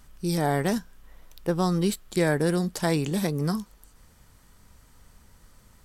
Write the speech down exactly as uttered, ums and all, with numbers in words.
Gjerdet. Det var nytt gjerde rundt hele hegna.